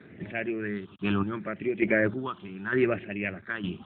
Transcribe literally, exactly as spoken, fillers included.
empresario de, de la Unión Patriótica de Cuba, que nadie va a salir a la calle.